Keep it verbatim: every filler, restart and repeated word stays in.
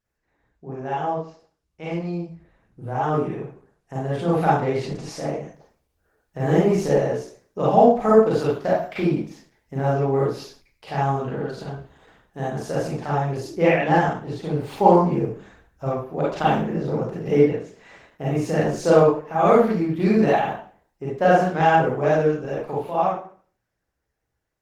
without any value, and there's no foundation to say it. And then he says, the whole purpose of tefkid, in other words, calendars and, and assessing time, is i'lam, is to inform you of what time it is or what the date is. And he says, so however you do that, it doesn't matter whether the kofar